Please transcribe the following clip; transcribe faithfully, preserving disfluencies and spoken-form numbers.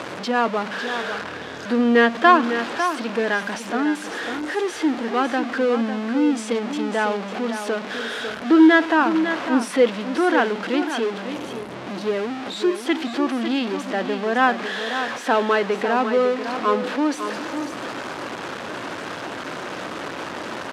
Degeaba. Dumneata, strigă Racastans, care se întreba dacă nu îi se întindea o cursă. Dumneata, un servitor al Lucreției? Eu sunt servitorul ei, este adevărat, sau mai degrabă am fost.